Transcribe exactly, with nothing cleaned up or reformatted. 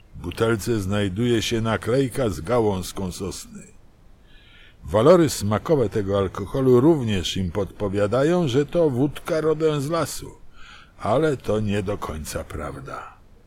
W butelce znajduje się naklejka z gałązką sosny. Walory smakowe tego alkoholu również im podpowiadają, że to wódka rodem z lasu, ale to nie do końca prawda.